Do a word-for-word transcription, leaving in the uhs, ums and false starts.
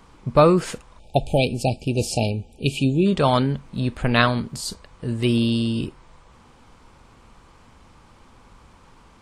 both operate exactly the same. If you read on, you pronounce the